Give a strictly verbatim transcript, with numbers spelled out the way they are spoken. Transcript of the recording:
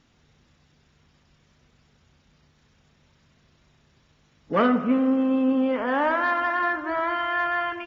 وفي